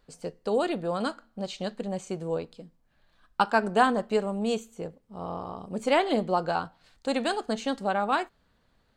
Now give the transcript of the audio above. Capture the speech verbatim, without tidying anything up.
то ребенок начнет приносить двойки. А когда на первом месте материальные блага, то ребенок начнет воровать.